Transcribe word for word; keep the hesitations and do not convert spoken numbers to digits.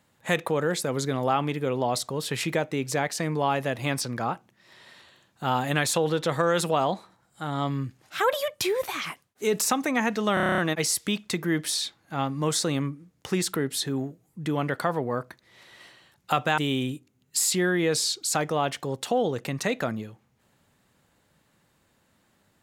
headquarters that was going to allow me to go to law school. So she got the exact same lie that Hansen got. Uh, and I sold it to her as well. Um, How do you do that? It's something I had to learn. And I speak to groups, uh, mostly in police groups who do undercover work, about the serious psychological toll it can take on you.